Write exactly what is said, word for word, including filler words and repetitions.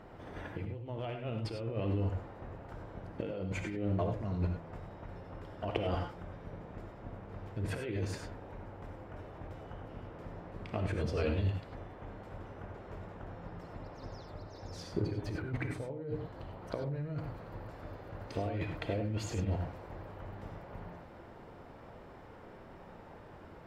Ich muss mal rein an den Server, also äh, Spiel und Aufnahme. Oder wenn es fertig ist. Anführungszeichen nicht. Das ist jetzt die fünfte Folge. Aufnehme. Drei, drei müsste ich noch.